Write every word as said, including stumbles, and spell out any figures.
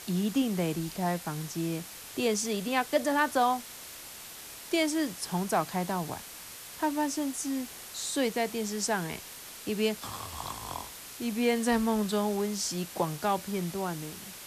一定得离开房间，电视一定要跟着他走。电视从早开到晚，范范甚至睡在电视上，哎，一边一边在梦中温习广告片段呢。